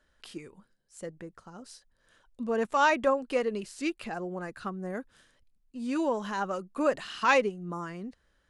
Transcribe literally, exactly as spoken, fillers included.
you," said Big Klaus. "But if I don't get any sea cattle when I come there, you will have a good hiding, mind."